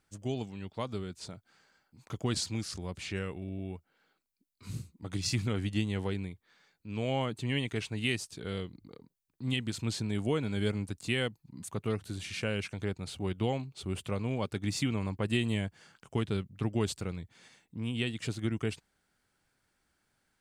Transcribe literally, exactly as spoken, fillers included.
в голову не укладывается, какой смысл вообще у агрессивного ведения войны. Но, тем не менее, конечно, есть не бессмысленные войны, наверное, это те, в которых ты защищаешь конкретно свой дом, свою страну от агрессивного нападения какой-то другой страны. Не, я сейчас говорю, конечно,